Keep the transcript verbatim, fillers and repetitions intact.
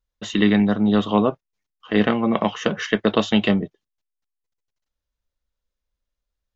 сөйләгәннәрне язгалап, хәйран гына акча эшләп ятасың икән бит.